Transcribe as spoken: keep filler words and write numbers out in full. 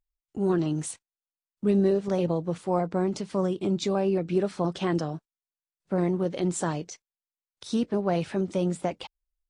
Warnings. Remove label before burn to fully enjoy your beautiful candle. Burn with insight. Keep away from things that